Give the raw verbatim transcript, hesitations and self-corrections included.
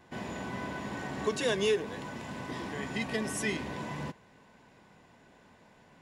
こっちが見えるね。He can see.